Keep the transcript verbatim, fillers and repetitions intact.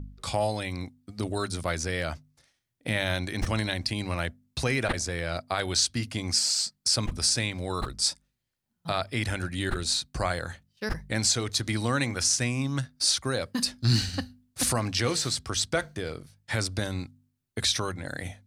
calling the words of Isaiah. And in twenty nineteen, when I played Isaiah, I was speaking s- some of the same words uh, eight hundred years prior. Sure. And so to be learning the same script from Joseph's perspective has been extraordinary.